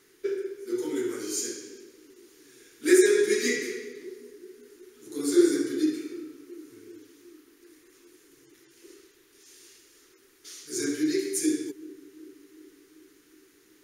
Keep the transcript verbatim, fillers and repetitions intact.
C'est comme les magiciens. Les impudiques. Vous connaissez les impudiques? Les impudiques, c'est